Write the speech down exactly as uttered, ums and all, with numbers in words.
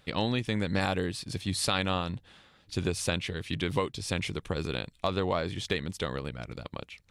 The only thing that matters is if you sign on to this censure, if you vote to censure the president. Otherwise, your statements don't really matter that much.